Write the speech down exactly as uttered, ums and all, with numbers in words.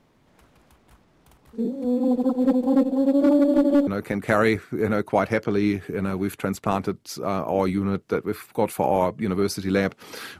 You know, can carry, you know, quite happily. You know, we've transplanted uh, our unit that we've got for our university lab